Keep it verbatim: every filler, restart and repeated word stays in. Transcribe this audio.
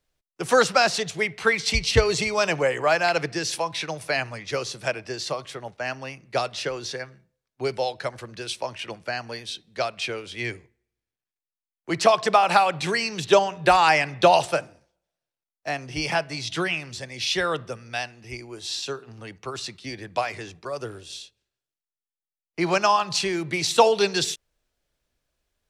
The first message we preached, he chose you anyway, right out of a dysfunctional family. Joseph had a dysfunctional family. God chose him. We've all come from dysfunctional families. God chose you. We talked about how dreams don't die, and Dothan. And he had these dreams, and he shared them, and he was certainly persecuted by his brothers. He went on to be sold into